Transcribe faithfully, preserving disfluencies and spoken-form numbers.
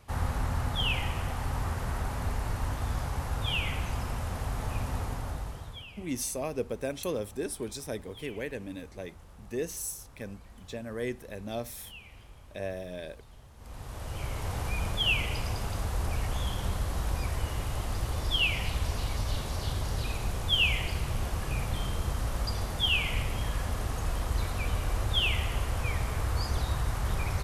We saw the potential of this, we're just like, okay, wait a minute, like this can generate enough uh,